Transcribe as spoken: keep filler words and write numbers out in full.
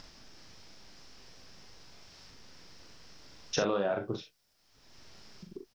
चलो यार कुछ